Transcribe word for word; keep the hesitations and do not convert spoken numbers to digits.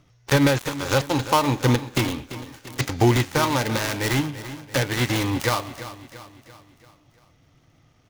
تماس غصن فارن تمتين تكبولي ثانر معامرين أبريدين جاب